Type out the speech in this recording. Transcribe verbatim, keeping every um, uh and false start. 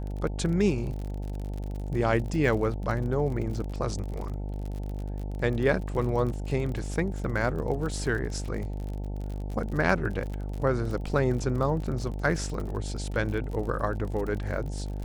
But to me, the idea was by no means a pleasant one. And yet, when one came to think the matter over seriously, what mattered it whether the plains and mountains of Iceland were suspended over our devoted heads,